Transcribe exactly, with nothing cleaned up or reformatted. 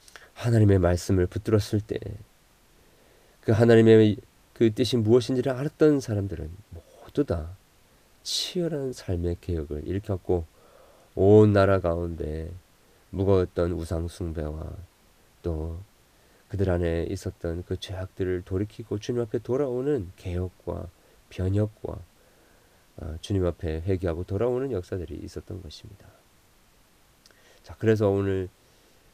하나님의 말씀을 붙들었을 때 그 하나님의 그 뜻이 무엇인지를 알았던 사람들은 모두 다 치열한 삶의 개혁을 일으켰고 온 나라 가운데 무거웠던 우상 숭배와 또 그들 안에 있었던 그 죄악들을 돌이키고 주님 앞에 돌아오는 개혁과 변혁과 주님 앞에 회개하고 돌아오는 역사들이 있었던 것입니다. 자, 그래서 오늘